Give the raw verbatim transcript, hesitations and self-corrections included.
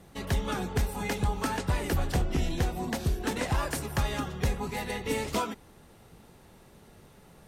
Now they ask if I am people get a day coming.